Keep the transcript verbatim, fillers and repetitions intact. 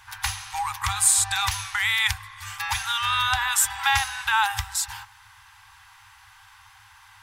or a custom breed. When the last man dies,